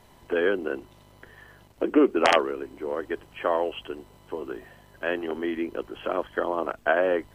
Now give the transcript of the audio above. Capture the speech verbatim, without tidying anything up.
there, and then a group that I really enjoy. I get to Charleston for the annual meeting of the South Carolina Ag